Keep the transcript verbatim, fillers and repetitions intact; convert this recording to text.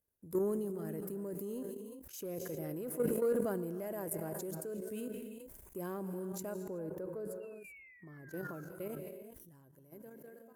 दोन इमारती मदीं शेंकड्यांनी फूट वयर बांदिल्ल्या राजवाचेर चलपी त्या मनशाक पळयतकच म्हाजें हड्डें लागलें धडधडपाक.